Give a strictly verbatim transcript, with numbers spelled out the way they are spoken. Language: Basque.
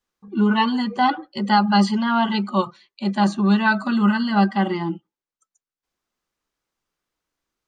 lurraldetan eta Baxenabarreko eta Zuberoako lurralde bakarrean.